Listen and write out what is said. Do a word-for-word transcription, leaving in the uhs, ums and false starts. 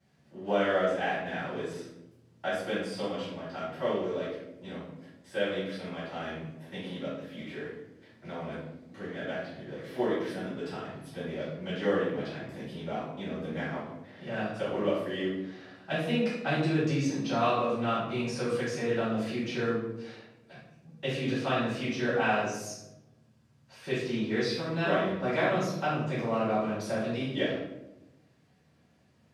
where I was at now is I spend so much of my time, probably like, you know, seventy percent of my time thinking about the future. And I want to bring that back to maybe like forty percent of the time, spending a majority of my time thinking about, you know, the now. Yeah. So what about for you? I think I do a decent job of not being so fixated on the future. If you define the future as fifty years from now, right. like I don't, I don't think a lot about when I'm seventy. Yeah.